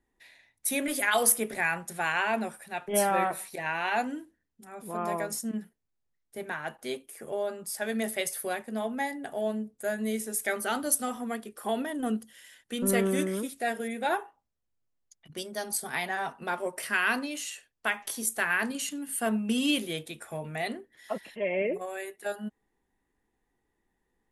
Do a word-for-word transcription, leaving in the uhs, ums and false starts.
ziemlich ausgebrannt war, nach knapp Ja, zwölf Jahren, äh, von der wow. ganzen Thematik. Und das habe ich mir fest vorgenommen. Und dann ist es ganz anders noch einmal gekommen und bin sehr Mhm. glücklich darüber. Bin dann zu einer marokkanisch-pakistanischen Familie gekommen, Okay. wo ich dann